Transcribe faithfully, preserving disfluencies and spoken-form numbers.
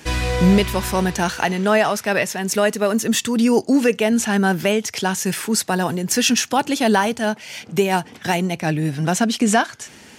Mittwochvormittag, eine neue Ausgabe S W R eins Leute. Bei uns im Studio Uwe Gensheimer, Weltklasse-Fußballer und inzwischen sportlicher Leiter der Rhein-Neckar-Löwen. Was habe ich gesagt?